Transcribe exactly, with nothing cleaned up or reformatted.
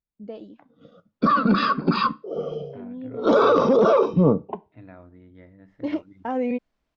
D. El audio ya es el audio. Adivina.